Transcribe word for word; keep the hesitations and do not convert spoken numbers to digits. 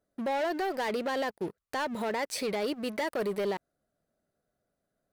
ବଳଦ ଗାଡ଼ିବାଲାକୁ ତା ଭଡ଼ା ଛିଡ଼ାଇ ବିଦା କରିଦେଲା।